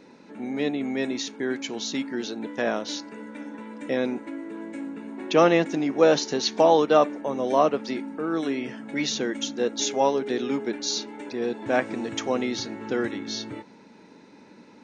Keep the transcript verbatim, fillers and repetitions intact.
many, many spiritual seekers in the past. And John Anthony West has followed up on a lot of the early research that Swallow de Lubitz did back in the twenties and thirties.